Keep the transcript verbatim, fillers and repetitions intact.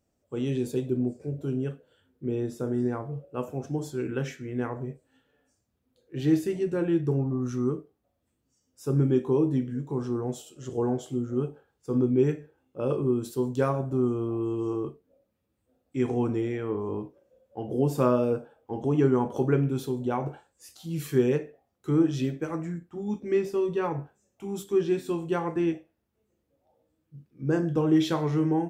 Vous voyez, j'essaye de me contenir, mais ça m'énerve. Là, franchement, là, je suis énervé. J'ai essayé d'aller dans le jeu. Ça me met quoi au début, quand je, lance, je relance le jeu? Ça me met euh, euh, sauvegarde euh, erronée. Euh, en gros, ça, en gros, il y a eu un problème de sauvegarde, ce qui fait que j'ai perdu toutes mes sauvegardes. Tout ce que j'ai sauvegardé, même dans les chargements,